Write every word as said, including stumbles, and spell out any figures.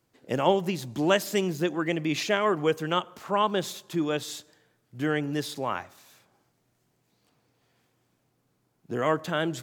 And all of these blessings that we're going to be showered with are not promised to us during this life. There are times